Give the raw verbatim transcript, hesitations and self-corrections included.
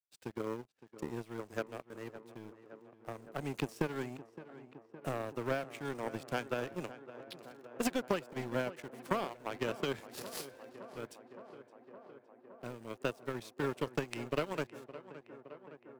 to go to Israel and have not been able to. Um, I mean, considering uh, the rapture and all these times, I, you know, it's a good place to be raptured from, I guess. But I don't know if that's very spiritual thinking, but I want to